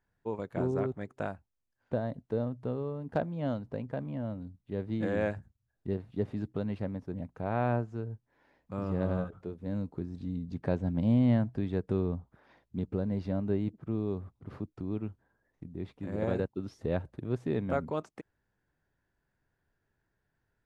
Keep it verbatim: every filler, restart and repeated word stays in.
Pô, vai casar? Tô, Como é que tá? tá, então, tô encaminhando, tá encaminhando. Já vi, É. já, já fiz o planejamento da minha casa, já Aham. tô vendo coisa de, de casamento, já tô me planejando aí pro, pro futuro. Se Deus quiser, vai É. dar tudo certo. E você, meu Tá amigo? quanto tempo?